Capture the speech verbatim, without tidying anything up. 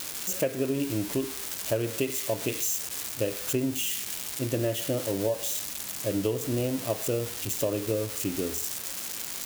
This category includes heritage orchids that clinch international awards and those named after historical figures.